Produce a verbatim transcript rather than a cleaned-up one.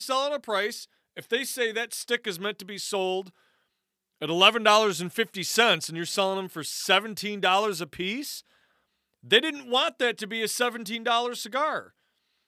sell at a price. If they say that stick is meant to be sold at eleven dollars and fifty cents and you're selling them for seventeen dollars a piece, they didn't want that to be a seventeen dollar cigar.